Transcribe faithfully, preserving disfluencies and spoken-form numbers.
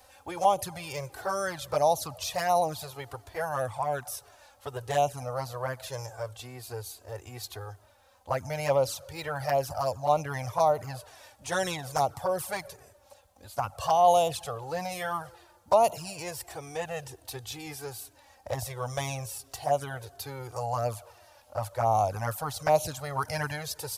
We want to be encouraged, but also challenged as we prepare our hearts for the death and the resurrection of Jesus at Easter. Like many of us, Peter has a wandering heart. His journey is not perfect. It's not polished or linear, but he is committed to Jesus as he remains tethered to the love of God. In our first message, we were introduced to